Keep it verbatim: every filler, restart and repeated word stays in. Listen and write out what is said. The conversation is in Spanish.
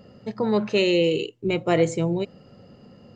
Es como que me pareció muy